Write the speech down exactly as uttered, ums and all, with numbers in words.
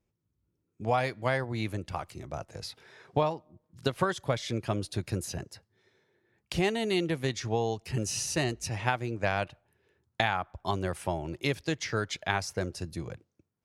Why, why are we even talking about this? Well, the first question comes to consent. Can an individual consent to having that app on their phone if the church asks them to do it?